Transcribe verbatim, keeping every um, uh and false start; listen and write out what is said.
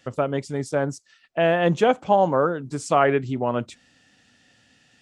if that makes any sense. And Jeff Palmer decided he wanted to